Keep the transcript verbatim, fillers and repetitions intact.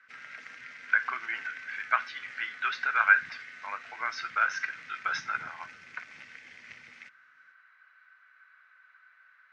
La commune fait partie du pays d'Ostabarret, dans la province basque de Basse-Navarre.